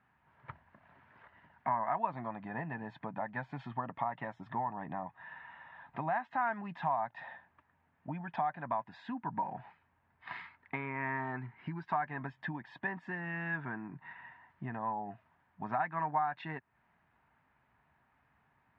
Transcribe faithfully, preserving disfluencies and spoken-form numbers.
Uh, I wasn't going to get into this, but I guess this is where the podcast is going right now. The last time we talked, we were talking about the Super Bowl. And he was talking about it's too expensive and, you know, was I going to watch it?